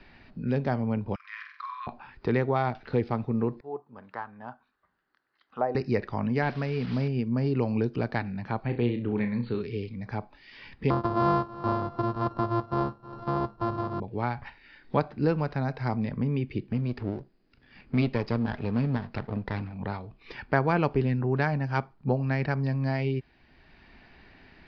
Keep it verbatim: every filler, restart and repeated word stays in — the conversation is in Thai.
เรื่องการประเมินผลเนี่ยก็จะเรียกว่าเคยฟังคุณรุตพูดเหมือนกันนะรายละเอียดขออนุญาตไม่ไม่ไม่ลงลึกแล้วกันนะครับให้ไปดูในหนังสือเองนะครับเพียงบอกว่าว่าเรื่องวัฒนธรรมเนี่ยไม่มีผิดไม่มีถูกมีแต่จะเหมาะหรือไม่เหมาะกับองค์การของเราแปลว่าเราไปเรียนรู้ได้นะครับวงในทำยังไง